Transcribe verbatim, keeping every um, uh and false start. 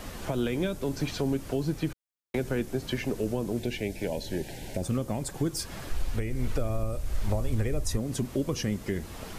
verlängert und sich somit positiv auf das Verhältnis zwischen Ober- und Unterschenkel auswirkt. Also nur ganz kurz, wenn, der, wenn in Relation zum Oberschenkel